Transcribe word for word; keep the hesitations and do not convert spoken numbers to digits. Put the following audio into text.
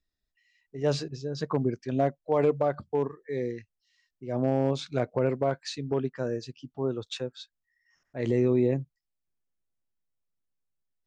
Ella, se- ella se convirtió en la quarterback por, eh, digamos, la quarterback simbólica de ese equipo de los Chiefs. Ahí le dio bien.